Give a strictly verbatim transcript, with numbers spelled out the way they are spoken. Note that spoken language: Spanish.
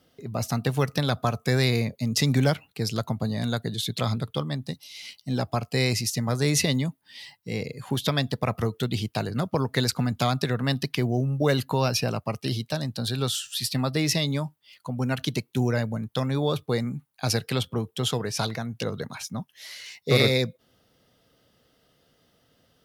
bastante fuerte en la parte de en Singular, que es la compañía en la que yo estoy trabajando actualmente, en la parte de sistemas de diseño, eh, justamente para productos digitales, ¿no? Por lo que les comentaba anteriormente que hubo un vuelco hacia la parte digital, entonces los sistemas de diseño con buena arquitectura, buen tono y voz pueden hacer que los productos sobresalgan entre los demás, ¿no? Eh,